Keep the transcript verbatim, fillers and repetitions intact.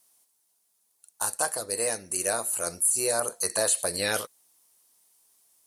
Ataka berean dira frantziar eta espainiar